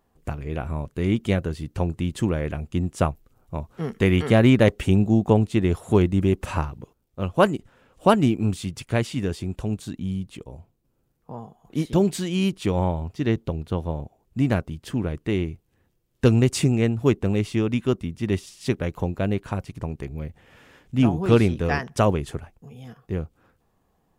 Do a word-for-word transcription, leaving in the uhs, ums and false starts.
大家啦吼，第一件就是通知厝内的人紧走哦。嗯、第二件你来评估讲这个会你要拍无？呃，反正反正不是一开始就先通知一一九哦。一通知一一九哦，这个动作哦，你若伫厝内底当咧庆烟会当咧烧，你搁伫这个室内空间咧敲一通电话，你有可能就走袂出来，对。